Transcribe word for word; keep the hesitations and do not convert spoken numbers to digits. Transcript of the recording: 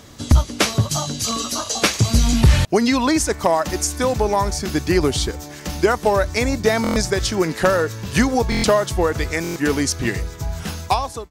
When you lease a car, it still belongs to the dealership. Therefore, any damage that you incur, you will be charged for at the end of your lease period. Also,